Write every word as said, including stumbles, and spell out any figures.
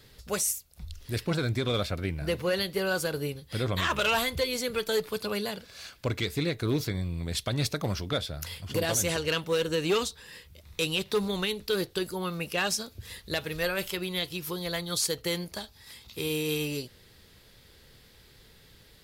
Pues... Después del entierro de la sardina. Después del entierro de la sardina. Pero es lo mismo. Ah, pero la gente allí siempre está dispuesta a bailar. Porque Celia Cruz en España está como en su casa. Gracias al gran poder de Dios. En estos momentos estoy como en mi casa. La primera vez que vine aquí fue en el año setenta. Eh...